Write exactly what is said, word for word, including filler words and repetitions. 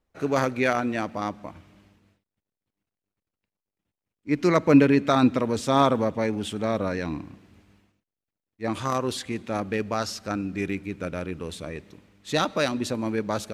kebahagiaannya apa-apa. Itulah penderitaan terbesar Bapak Ibu Saudara yang yang harus kita bebaskan diri kita dari dosa itu. Siapa yang bisa membebaskan